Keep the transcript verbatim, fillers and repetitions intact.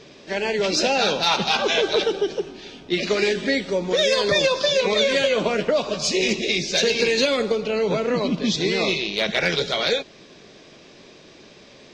Canario asado. Y con el pico mordían los, mordían los barrotes. Sí, se estrellaban contra los barrotes. Sí, señor. Y a Canario estaba él.